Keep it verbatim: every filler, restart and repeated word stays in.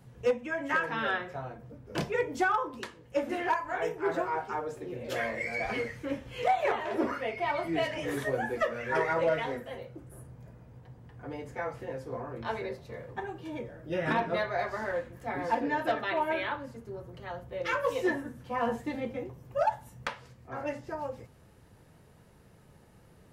If you're not time. Time. If you're jogging, if they're not running, I, you're I, jogging. I, I was thinking yeah. jogging. Damn! Calisthenics. I, I wasn't. I mean, it's calisthenics. That's what I I mean, it's true. I don't care. Yeah, I've never ever heard the term. Another somebody part, say, I was just doing some calisthenics. I was just calisthenics. What? I was jogging.